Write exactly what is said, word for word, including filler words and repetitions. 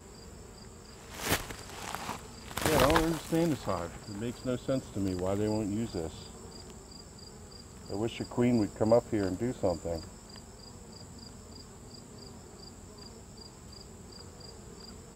Yeah, I don't understand this hive. It makes no sense to me why they won't use this. I wish a queen would come up here and do something.